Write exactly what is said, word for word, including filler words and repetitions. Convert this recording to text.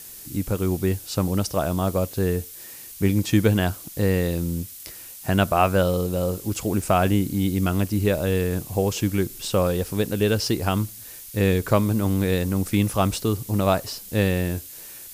i Paris-Roubaix, som understreger meget godt, øh, hvilken type han er. Øh, han har bare været, været utrolig farlig i, i mange af de her øh, hårde cykelløb, så jeg forventer lidt at se ham øh, komme med nogle, øh, nogle fine fremstød undervejs. Øh,